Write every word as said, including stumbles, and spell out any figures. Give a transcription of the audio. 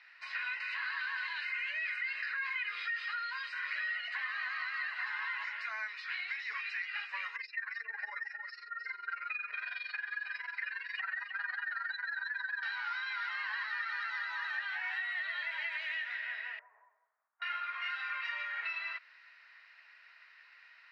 Times videotape in front of a studio audience.